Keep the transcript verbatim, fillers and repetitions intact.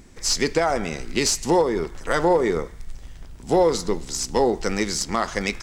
Цветами, листвою, травою, воздух, взболтанный взмахами